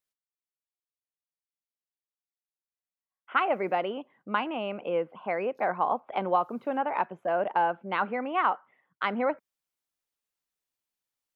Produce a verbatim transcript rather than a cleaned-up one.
Hi, everybody. My name is Harriet Bearholtz, and welcome to another episode of Now Hear Me Out. I'm here with